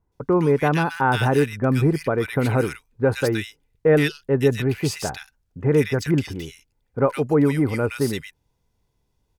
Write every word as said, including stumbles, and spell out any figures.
अटोमेटामा आधारित गम्भीर परीक्षणहरू जस्तै एल एजेड्रिसिस्टा धेरै जटिल थिए र उपयोगी हुन सीमित